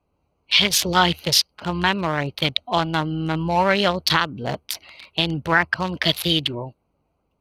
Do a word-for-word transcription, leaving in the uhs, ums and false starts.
His life is commemorated on a memorial tablet in Brecon Cathedral.